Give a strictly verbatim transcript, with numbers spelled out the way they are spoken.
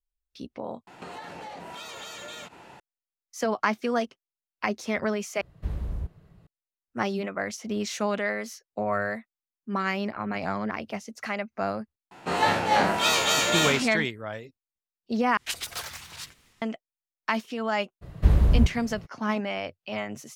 people. So I feel like I can't really say my university's shoulders or mine on my own. I guess it's kind of both. Uh, Two-way street, right? Yeah. And I feel like in terms of climate and